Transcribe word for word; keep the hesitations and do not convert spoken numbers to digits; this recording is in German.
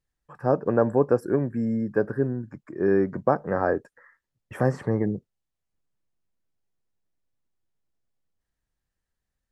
hat und dann wurde das irgendwie da drin ge- äh, gebacken halt. Ich weiß nicht mehr genau.